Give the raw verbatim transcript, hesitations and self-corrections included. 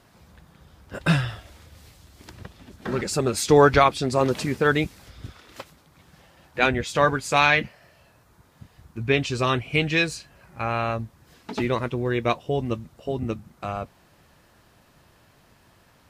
Look at some of the storage options on the two thirty. Down your starboard side, the bench is on hinges, um, so you don't have to worry about holding the holding the uh,